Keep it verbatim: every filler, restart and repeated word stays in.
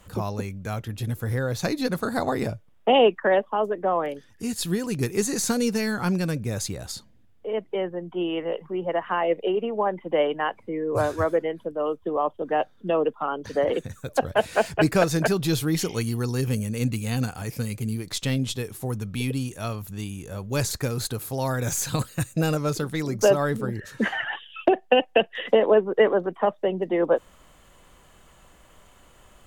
colleague, Doctor Jennifer Harris. Hey, Jennifer, how are you? Hey, Chris. How's it going? It's really good. Is it sunny there? I'm going to guess yes. It is indeed. We had a high of eighty-one today, not to uh, rub it into those who also got snowed upon today. That's right. Because until just recently, you were living in Indiana, I think, and you exchanged it for the beauty of the uh, west coast of Florida. So none of us are feeling That's, sorry for you. It was it was a tough thing to do, but